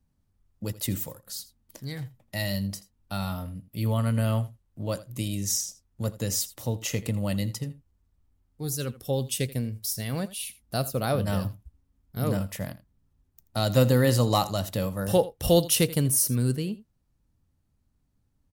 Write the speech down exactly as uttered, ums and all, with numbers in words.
with two forks. Yeah. And um, you want to know what these what this pulled chicken went into? Was it a pulled chicken sandwich? That's what I would no. do. Oh. No, Trent. Uh, though there is a lot left over. Pull, pulled chicken smoothie?